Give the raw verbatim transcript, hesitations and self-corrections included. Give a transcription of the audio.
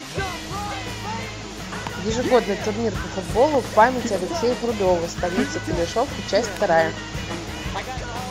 Ежегодный турнир по футболу в память Алексея Грудова, столица Кулешовки, часть вторая.